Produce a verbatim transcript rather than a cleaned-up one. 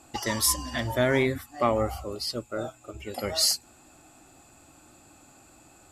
algorithms and very powerful supercomputers.